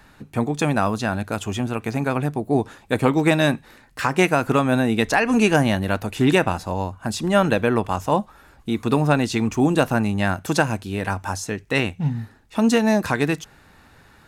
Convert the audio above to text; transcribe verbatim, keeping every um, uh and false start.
변곡점이 나오지 않을까 조심스럽게 생각을 해보고, 그러니까 결국에는 가계가 그러면은 이게 짧은 기간이 아니라 더 길게 봐서 한 십 년 레벨로 봐서 이 부동산이 지금 좋은 자산이냐 투자하기에라 봤을 때 음. 현재는 가계대출